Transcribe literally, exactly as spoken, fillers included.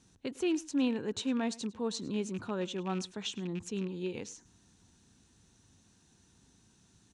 It seems to me that the two most important years in college are one's freshman and senior years.